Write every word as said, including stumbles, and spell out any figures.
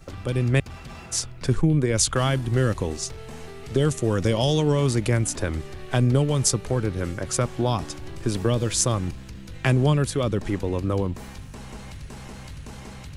but in many to whom they ascribed miracles. Therefore they all arose against him, and no one supported him except Lot, his brother's son, and one or two other people of no importance.